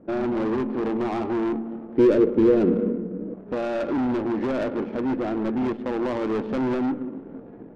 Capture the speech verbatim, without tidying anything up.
ويذكر معه في القيام، فإنه جاء في الحديث عن النبي صلى الله عليه وسلم